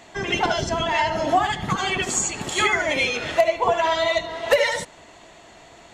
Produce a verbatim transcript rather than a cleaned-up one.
Because no matter what kind of security they put on it, this